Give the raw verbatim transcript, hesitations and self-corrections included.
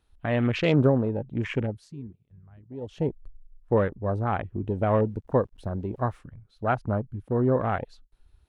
I am ashamed only that you should have seen me in my real shape, for it was I who devoured the corpse and the offerings last night before your eyes.